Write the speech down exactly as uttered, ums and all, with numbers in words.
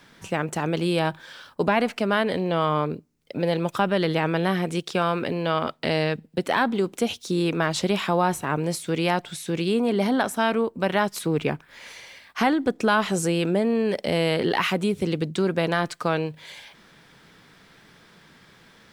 اللي عم تعمليها. وبعرف كمان إنه من المقابلة اللي عملناها ديك يوم إنه بتقابلي وبتحكي مع شريحة واسعة من السوريات والسوريين اللي هلأ صاروا برات سوريا. هل بتلاحظي من الأحاديث اللي بتدور بيناتكم